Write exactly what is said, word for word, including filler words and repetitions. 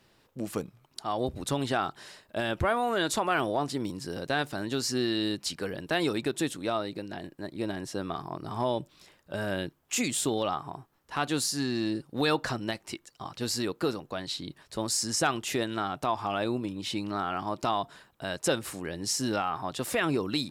部分。好，我补充一下，呃 ，Bright Moment 的创办人我忘记名字了，但是反正就是几个人，但有一个最主要的一个男一个男生嘛，哈，然后呃，据说啦，哈，他就是 well connected 啊，就是有各种关系，从时尚圈啦到好莱坞明星啦，然后到呃政府人士啦，哈，就非常有利